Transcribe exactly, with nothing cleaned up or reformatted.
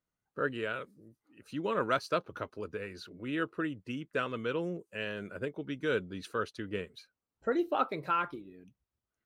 Fergie, uh, if you want to rest up a couple of days, we are pretty deep down the middle, and I think we'll be good these first two games. Pretty fucking cocky, dude.